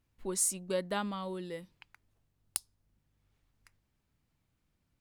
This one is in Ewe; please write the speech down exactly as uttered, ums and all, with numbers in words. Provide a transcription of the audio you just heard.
ƒo si gbe damawo le.